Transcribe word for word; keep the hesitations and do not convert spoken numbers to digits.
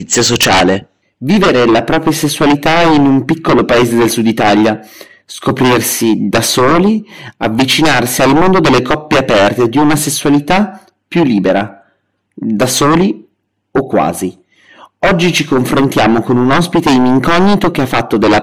sociale. Vivere la propria sessualità in un piccolo paese del sud Italia, scoprirsi da soli, avvicinarsi al mondo delle coppie aperte, di una sessualità più libera, da soli o quasi. Oggi ci confrontiamo con un ospite in incognito che ha fatto della